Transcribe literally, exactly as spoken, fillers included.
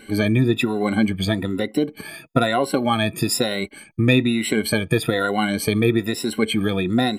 because I knew that you were one hundred percent convicted, but I also wanted to say, maybe you should have said it this way, or I wanted to say, maybe this is what you really meant.